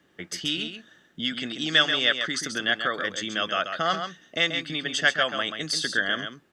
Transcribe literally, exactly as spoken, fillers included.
T. You can email me at priest of the necro at gmail dot com, and you can even check out my Instagram